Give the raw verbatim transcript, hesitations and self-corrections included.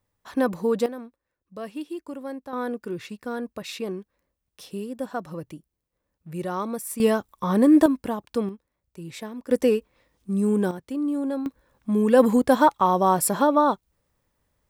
भोजनं बहिः कुर्वन्तान् कृषिकान् पश्यन् खेदः भवति। विरामस्य आनन्दं प्राप्तुं तेषां कृते न्यूनातिन्यूनं मूलभूतः आवासः वा?